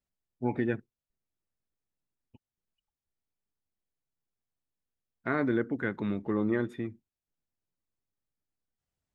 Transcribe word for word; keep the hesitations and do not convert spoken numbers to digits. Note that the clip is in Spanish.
Como que ya. Ah, de la época como colonial, sí.